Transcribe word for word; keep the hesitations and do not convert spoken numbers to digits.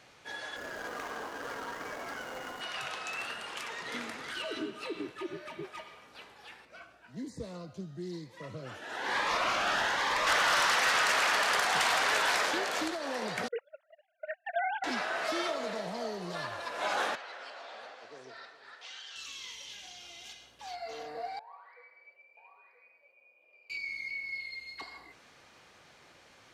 You sound too big for her. She, she don't want to. She, she want to go home now.